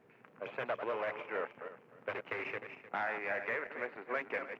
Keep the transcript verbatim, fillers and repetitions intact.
I sent up a little extra medication. I uh, gave it to Missus Lincoln.